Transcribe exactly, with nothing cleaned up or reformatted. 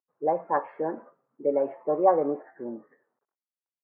Live action de la historia de Nicktoons.